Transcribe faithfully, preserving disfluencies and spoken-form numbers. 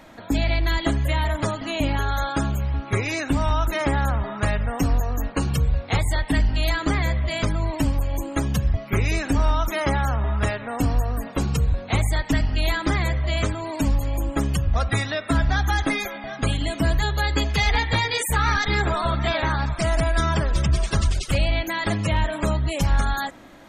तेरे नाल प्यार हो गया की हो गया मैनू ऐसा तकिया मैं तेनू की हो गया मैनू ऐसा तकिया मैं तेनू ओ दिल बदा बदी दिल बदा बदी तेरे दिल सार हो गया तेरे नाल तेरे नाल प्यार हो गया।